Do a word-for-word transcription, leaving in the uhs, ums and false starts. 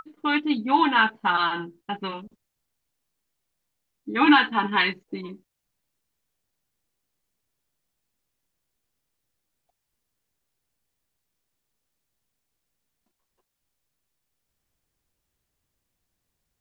Schildkröte Jonathan. Also Jonathan heißt sie.